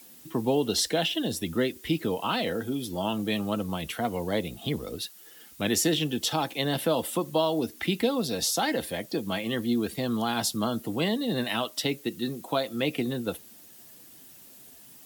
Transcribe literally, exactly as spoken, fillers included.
Super Bowl discussion is the great Pico Iyer, who's long been one of my travel writing heroes. My decision to talk N F L football with Pico is a side effect of my interview with him last month when, in an outtake that didn't quite make it into the